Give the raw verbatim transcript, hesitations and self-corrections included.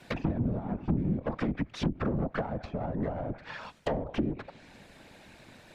nem látni a kicsi provokáltságát, akit